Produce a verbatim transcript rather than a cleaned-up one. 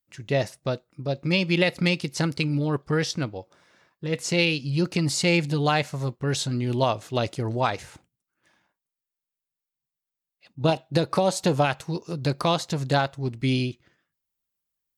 to death, but but maybe let's make it something more personable. Let's say you can save the life of a person you love, like your wife. But the cost of that, the cost of that would be